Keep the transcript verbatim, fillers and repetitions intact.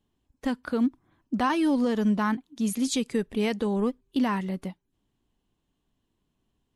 Takım dağ yollarından gizlice köprüye doğru ilerledi.